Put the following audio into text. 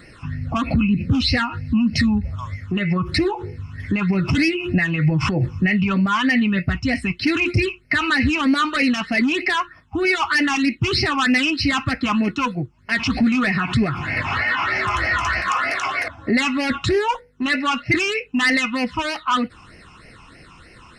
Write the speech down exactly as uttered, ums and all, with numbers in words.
kwa kulipisha mtu level two, level three na level four. Na ndio maana nimepatia security. Kama hiyo mambo inafanyika, huyo analipisha wananchi hapa Kiamotogo achukuliwe hatua. Level two, level three na level four out.